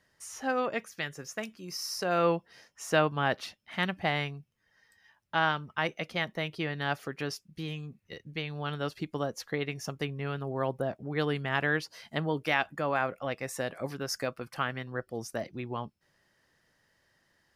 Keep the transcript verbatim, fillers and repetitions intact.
so expansive. Thank you so, so much, Hannah Pang. Um, I, I can't thank you enough for just being being one of those people that's creating something new in the world that really matters and will ga- go out, like I said, over the scope of time in ripples that we won't